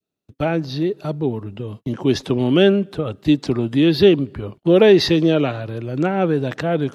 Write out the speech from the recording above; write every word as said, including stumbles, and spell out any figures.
equipaggi a bordo. In questo momento, a titolo di esempio, vorrei segnalare la nave da carico